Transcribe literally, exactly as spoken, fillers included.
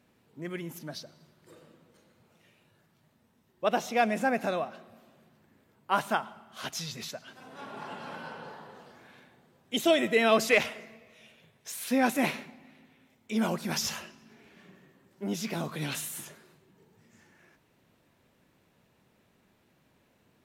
眠りにつきました。私が目覚めたのは朝はちじでした。急いで電話をして、すいません、今起きました、にじかん遅れます。